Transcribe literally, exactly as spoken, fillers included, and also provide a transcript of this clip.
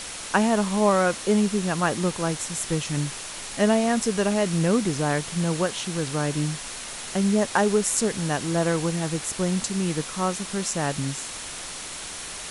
I had a horror of anything that might look like suspicion, and I answered that I had no desire to know what she was writing, and yet I was certain that letter would have explained to me the cause of her sadness.